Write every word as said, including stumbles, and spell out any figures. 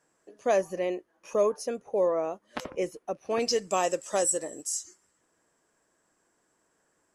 The president pro tempore is appointed by the president.